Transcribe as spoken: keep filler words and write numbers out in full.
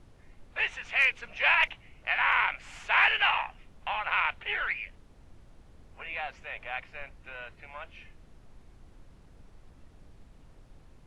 This is Handsome Jack, and I'm signing off on Hyperion. What do you guys think? Accent uh, too much?